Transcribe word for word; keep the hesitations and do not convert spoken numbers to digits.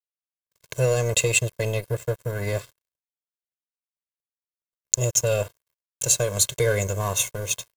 The Lamentations by Nigraf Faria. It's, uh, decided was to bury in the moss first.